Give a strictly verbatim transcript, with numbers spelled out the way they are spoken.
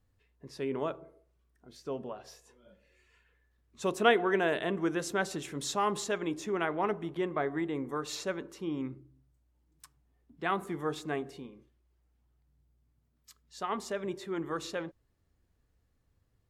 and say, you know what? I'm still blessed. Amen. So tonight we're going to end with this message from Psalm seventy-two, and I want to begin by reading verse seventeen down through verse nineteen. Psalm seventy-two and verse seventeen.